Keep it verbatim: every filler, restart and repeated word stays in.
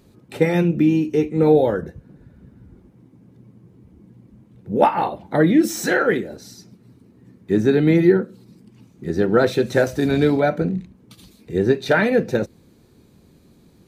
can be ignored. Wow, are you serious? Is it a meteor? Is it Russia testing a new weapon? Is it China testing?